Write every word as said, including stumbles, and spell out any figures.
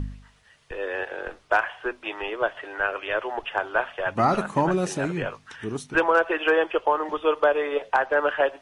بحث بیمه وسیله نقلیه رو مکلف کرده. بله کاملا صحیحه، درسته. ضمانت اجرایی هم که قانونگذار برای عدم خرید